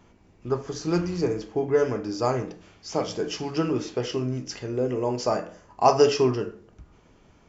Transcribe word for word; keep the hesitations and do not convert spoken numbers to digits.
the facilities and its programme are designed such that children with special needs can learn alongside other children